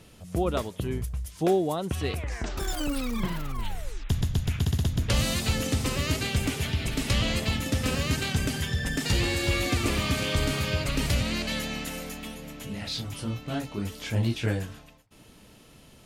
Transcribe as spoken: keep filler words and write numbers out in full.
four two two, four one six. National Talk Back with Trendy Trev.